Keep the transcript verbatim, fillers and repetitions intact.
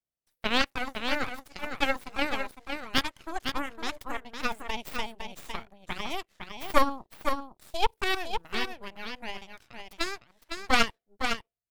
So, so, keep that in mind when you're writing a credit. But, but,